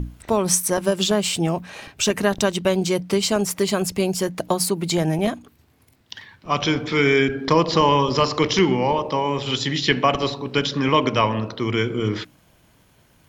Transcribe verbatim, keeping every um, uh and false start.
W Polsce we wrześniu przekraczać będzie tysiąc do tysiąca pięciuset osób dziennie? A czy to, co zaskoczyło, to rzeczywiście bardzo skuteczny lockdown, który